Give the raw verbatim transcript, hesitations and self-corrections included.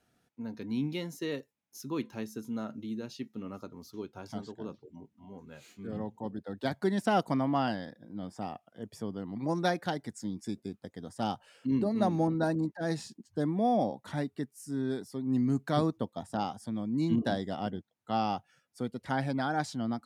なんか人間性すごい大切な、リーダーシップの中でもすごい大切なところだと思う、思うね、うん、喜びと逆にさ、この前のさエピソードでも問題解決について言ったけどさ、うんうん、どんな問題に対しても解決に向かうとかさ、その忍耐があるとか、うん、そういった大変な嵐の中